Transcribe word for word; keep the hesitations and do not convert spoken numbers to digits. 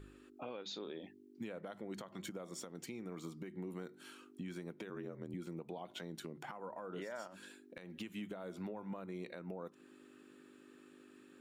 Oh, absolutely. Yeah, back when we talked in two thousand seventeen, there was this big movement using Ethereum and using the blockchain to empower artists yeah. and give you guys more money and more.